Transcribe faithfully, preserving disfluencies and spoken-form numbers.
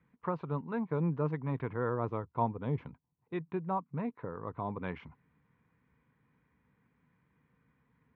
President Lincoln designated her as a combination. It did not make her a combination.